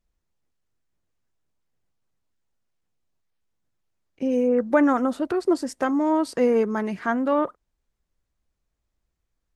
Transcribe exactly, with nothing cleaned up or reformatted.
Eh, bueno, nosotros nos estamos eh, manejando.